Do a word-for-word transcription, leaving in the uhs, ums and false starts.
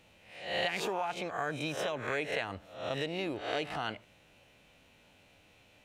Thanks for watching our detailed breakdown of the new Icon